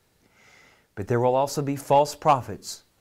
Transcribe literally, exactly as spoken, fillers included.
But there will also be false prophets